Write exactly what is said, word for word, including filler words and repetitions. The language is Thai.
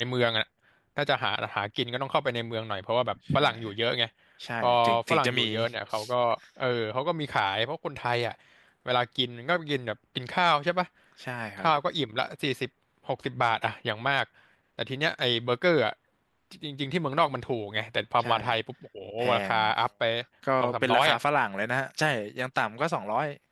ในเมืองอ่ะถ้าจะหาหากินก็ต้องเข้าไปในเมืองหน่อยเพราะว่าแบบฝใช่รั่งอยู่เยอะไงใช่พอถึงฝรั่งถึงจะมีอยู่เยอะเนี่ยเขาก็เออเขาก็มีขายเพราะคนไทยอ่ะเวลากินก็กินแบบกินข้าวใช่ปะใช่ครับข้าวก็อิ่มละสี่สิบหกสิบบาทอะอย่างมากแต่ทีเนี้ยไอ้เบอร์เกอร์อะจริงๆที่เมืองนอกมันถูกไงแต่พอใช่มาไทยปุ๊บโอ้โหแพราคางอัพไปก็สองสามเป็นราคาร้อยอะฝรั่งเลยนะฮะใช่ยังต่ำก็สองร้อย